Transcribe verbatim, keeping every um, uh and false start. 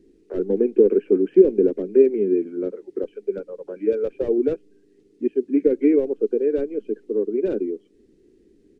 al momento de resolución de la pandemia y de la recuperación de la normalidad en las aulas, y eso implica que vamos a tener años extraordinarios.